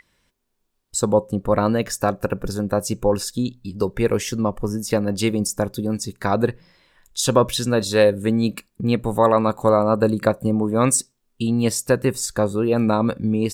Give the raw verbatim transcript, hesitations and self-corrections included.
Sobotni poranek, start reprezentacji Polski i dopiero siódma pozycja na dziewięć startujących kadr. Trzeba przyznać, że wynik nie powala na kolana, delikatnie mówiąc, i niestety wskazuje nam miejsce